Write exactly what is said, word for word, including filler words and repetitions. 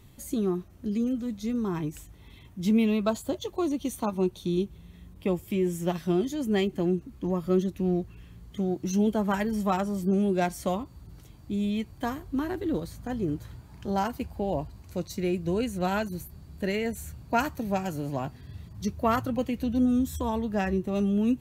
Assim, ó, lindo demais. Diminui bastante coisa que estavam aqui, que eu fiz arranjos, né? Então, o arranjo tu, tu junta vários vasos num lugar só. E tá maravilhoso, tá lindo. Lá ficou, ó, eu tirei dois vasos, três, quatro vasos lá. De quatro eu botei tudo num só lugar, então é muito